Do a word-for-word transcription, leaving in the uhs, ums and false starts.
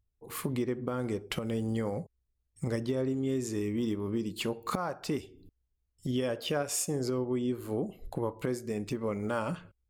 okufugira ebbanga ettono ennyo nga gyali myezi ebiri bubiri kyokka ate yakyasinza obuyivu ku bapulezidenti bonna